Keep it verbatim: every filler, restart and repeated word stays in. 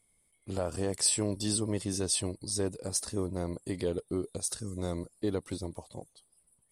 La réaction d'isomérisation Z-astréonam = E-astréonam est la plus importante.